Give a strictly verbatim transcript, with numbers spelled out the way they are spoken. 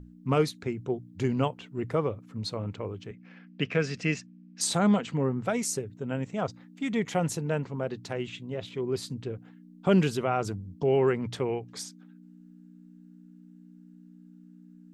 most people do not recover from Scientology because it is so much more invasive than anything else. If you do transcendental meditation, yes, you'll listen to hundreds of hours of boring talks